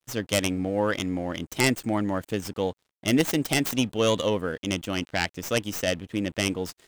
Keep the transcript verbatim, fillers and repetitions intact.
are getting more and more intense, more and more physical, and this intensity boiled over in a joint practice, like you said, between the Bengals